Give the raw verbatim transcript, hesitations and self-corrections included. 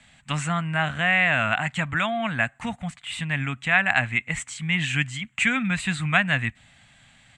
Dans un arrêt euh, accablant, la Cour constitutionnelle locale avait estimé jeudi que M. Zouma n'avait